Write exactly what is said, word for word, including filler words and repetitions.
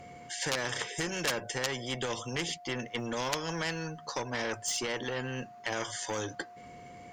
verhinderte jedoch nicht den enormen kommerziellen Erfolg.